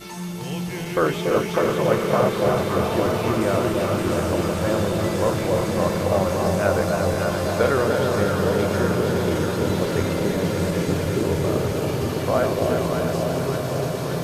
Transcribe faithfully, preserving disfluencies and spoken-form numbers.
First, there are parts like processes like pediatrics and the family and loved ones are calling on having better understand the nature of the disease and what they can do about it. Try it.